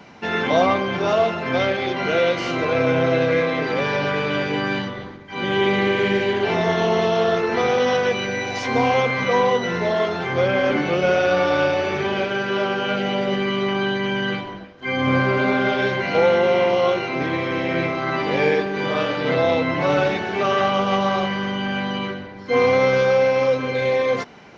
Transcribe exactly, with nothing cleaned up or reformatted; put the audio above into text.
omdat wij bestrijden. Die armen smart om van verblijden. Ik word niet, ik ben op mij klaar.